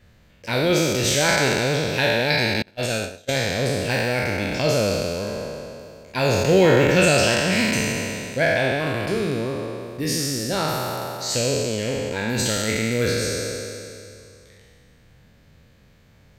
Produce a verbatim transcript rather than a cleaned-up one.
I wasn't distracted. I wasn't hyperactive because I was distracted. I wasn't hyperactive because I was bored. I was bored because I was hyperactive. Right? I wanted to do more. This isn't enough. So, you know, I'm going to start making noises.